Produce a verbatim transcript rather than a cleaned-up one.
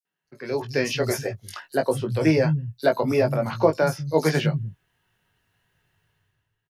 que le gusten, yo qué sé, la consultoría, la comida para mascotas o qué sé yo.